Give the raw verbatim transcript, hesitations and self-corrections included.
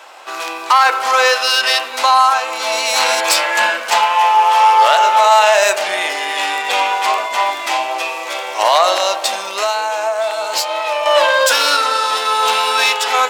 I pray that it might, that it might be our love to last to eternity.